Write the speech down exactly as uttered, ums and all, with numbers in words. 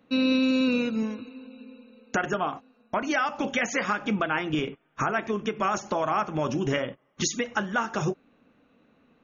तर्जमा, और ये आपको कैसे हाकिम बनाएंगे हालांकि उनके पास तौरात मौजूद है जिसमें अल्लाह का हुक्म